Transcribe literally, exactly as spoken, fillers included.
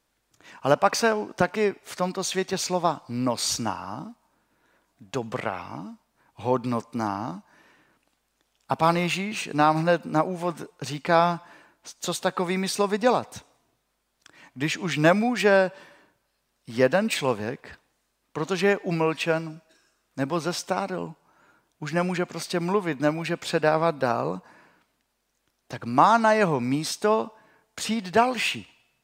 Ale pak se taky v tomto světě slova nosná, dobrá, hodnotná. A Pán Ježíš nám hned na úvod říká, co s takovými slovy dělat. Když už nemůže jeden člověk, protože je umlčen nebo zestárl, už nemůže prostě mluvit, nemůže předávat dál, tak má na jeho místo přijít další.